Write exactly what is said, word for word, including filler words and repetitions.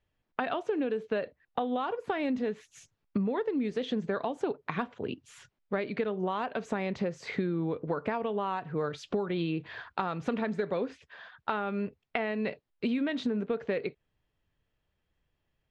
I also noticed that a lot of scientists, more than musicians, they're also athletes, right? You get a lot of scientists who work out a lot, who are sporty. Um, sometimes they're both. Um, and you mentioned in the book that it